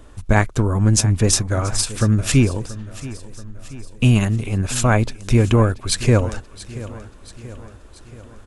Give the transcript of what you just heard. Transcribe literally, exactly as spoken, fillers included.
back the Romans and Visigoths from the field, and in the fight Theodoric was killed.